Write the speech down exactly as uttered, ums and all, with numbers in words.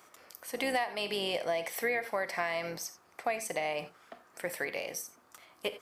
So do that maybe like three or four times, twice a day, for three days. It